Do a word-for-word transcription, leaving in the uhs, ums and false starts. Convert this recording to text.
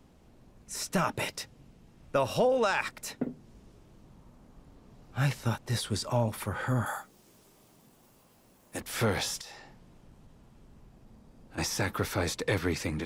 Stop it. The whole act. I thought this was all for her. At first, I sacrificed everything to